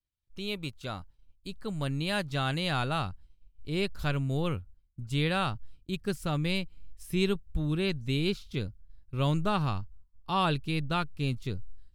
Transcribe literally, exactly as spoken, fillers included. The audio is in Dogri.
जातियें बिच्चा इक मन्नेआ जाने आह्‌ला एह् खरमोर, जेह्‌ड़ा इक समें सिर पूरे देश च रौंह्‌दा हा, हाल के द्हाकें च